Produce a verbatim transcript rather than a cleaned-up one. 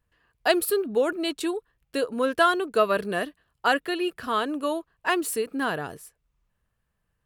أمۍ سُنٛد بوٚڑ نیٚچُو تہٕ مُلتانُک گورنر ارکلی خان گوٚو امہِ سۭتۍ ناراض۔